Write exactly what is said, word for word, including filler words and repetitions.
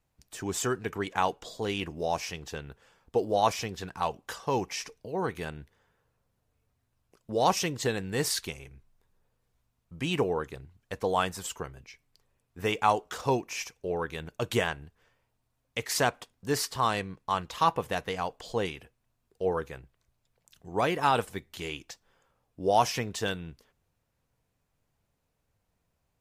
to a certain degree, outplayed Washington, but Washington outcoached Oregon. Washington in this game beat Oregon at the lines of scrimmage. They outcoached Oregon again, except this time, on top of that, they outplayed Oregon. Right out of the gate, Washington